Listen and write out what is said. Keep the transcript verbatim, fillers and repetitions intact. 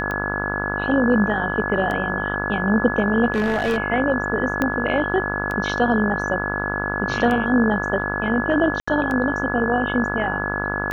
حلو جدا على فكرة، يعني يعني ممكن تعمل لك اللي هو اي حاجة، بس اسمه في الاخر بتشتغل لنفسك، بتشتغل مم. عند نفسك، يعني تقدر تشتغل عند نفسك أربعة وعشرين ساعة.